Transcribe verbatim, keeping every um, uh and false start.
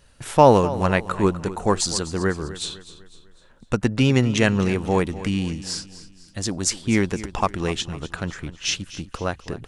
I followed when I could the courses of the rivers, but the demon generally avoided these, as it was here that the population of the country chiefly collected.